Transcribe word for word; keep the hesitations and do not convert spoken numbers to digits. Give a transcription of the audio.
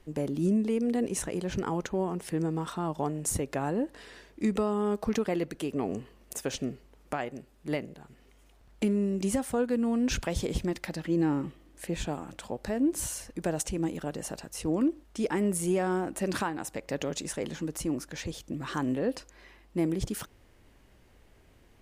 in Berlin lebenden israelischen Autor und Filmemacher Ron Segal über kulturelle Begegnungen zwischen beiden Ländern. In dieser Folge nun spreche ich mit Katharina Fischer-Troppens über das Thema ihrer Dissertation, die einen sehr zentralen Aspekt der deutsch-israelischen Beziehungsgeschichten behandelt, nämlich die Frage.